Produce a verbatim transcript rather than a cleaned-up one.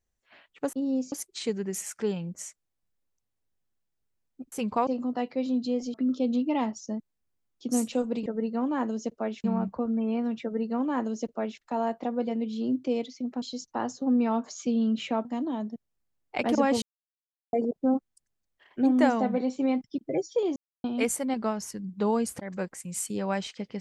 Tipo assim, Isso. o sentido desses clientes? Assim, qual Sem contar que hoje em dia existe shopping que é de graça, que não te obriga, obrigam nada. Você pode ir lá Sim. comer, não te obrigam nada. Você pode ficar lá trabalhando o dia inteiro sem parte de espaço, home office, em shopping, nada. É que Mas eu o acho. povo faz isso num Então, estabelecimento que precisa, né? esse negócio do Starbucks em si, eu acho que a questão